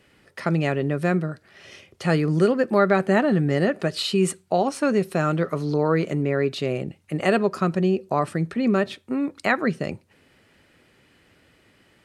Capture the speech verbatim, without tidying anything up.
coming out in November. I'll tell you a little bit more about that in a minute, but she's also the founder of Lori and Mary Jane, an edible company offering pretty much mm, everything.